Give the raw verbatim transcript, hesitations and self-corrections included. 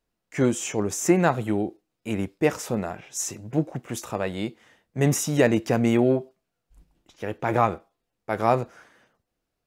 que sur le scénario et les personnages. C'est beaucoup plus travaillé, même s'il y a les caméos, je dirais pas grave, pas grave.